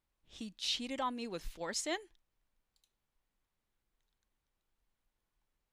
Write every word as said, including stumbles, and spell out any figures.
He cheated on me with Forsen?